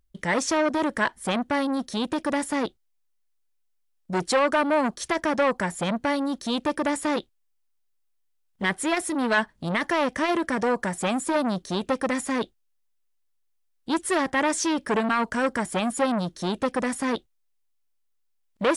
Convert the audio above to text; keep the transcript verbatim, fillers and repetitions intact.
会社を出るか先輩に聞いてください。部長がもう来たかどうか先輩に聞いてください。夏休みは田舎へ帰るかどうか先生に聞いてください。いつ新しい車を買うか先生に聞いてください。レッ